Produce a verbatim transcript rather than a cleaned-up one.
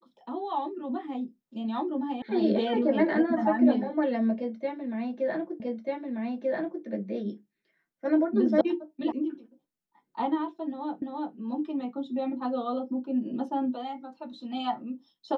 هو عمره ما هي يعني عمره ما هي يعني إحنا هيداري كمان أنا وهيبعدنا فاكرة عن ماما لمّا كانت بتعمل معايا كده، أنا كنت كانت بتعمل معايا كده، أنا كنت باتضايق، فأنا برضه بالضبط زي أنا عارفة إن هو إن هو ممكن ما يكونش بيعمل حاجة غلط، ممكن مثلًا بنات ما تحبش إن هي م